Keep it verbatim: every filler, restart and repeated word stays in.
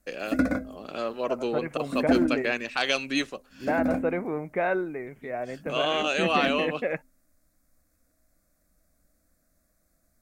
آه، برضه انت مصاريفه وخطيبتك مكلف. يعني حاجة نظيفة. لا انا صريفه مكلف يعني، انت فاهم. اه اوعى يابا.